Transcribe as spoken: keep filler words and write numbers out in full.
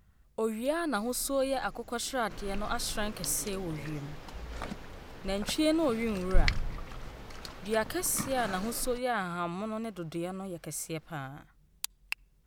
Owia na hoso ye akokoshrade no ashran kese wo wiem. Nantwie no owinwura. Dua kese a na hoso ye ahamono ne dodoye no ye kese pa.